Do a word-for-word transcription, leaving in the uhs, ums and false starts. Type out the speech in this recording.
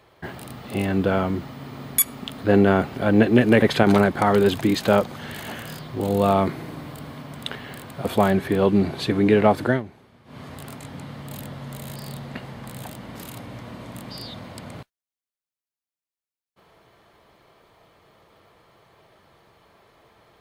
And um, then uh, uh, next time when I power this beast up, we'll uh, uh, fly in the field and see if we can get it off the ground.